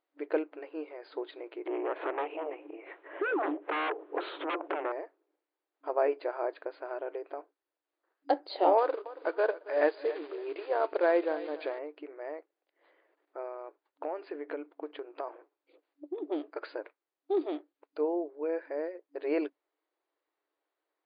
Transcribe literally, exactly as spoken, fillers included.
विकल्प नहीं है सोचने के लिए या समय ही नहीं है, तो उस वक्त मैं हवाई जहाज का सहारा लेता हूँ। अच्छा। और अगर ऐसे मेरी आप राय जानना चाहें कि मैं आ, कौन से विकल्प को चुनता हूँ अक्सर, तो वह है रेल